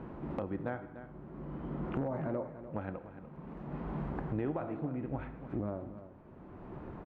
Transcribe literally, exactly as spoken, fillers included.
ở Việt Nam, ngoài Hà Nội. Ngoài Hà Nội. Nếu bạn ấy không đi nước ngoài, vâng.